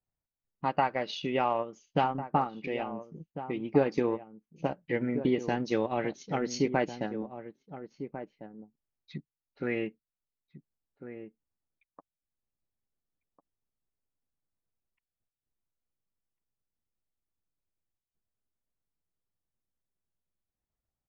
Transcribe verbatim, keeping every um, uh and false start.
它大概需要三磅这样子，就一个就三人民币三九二十七二十七块钱，二十二十七块钱呢。就对，就对。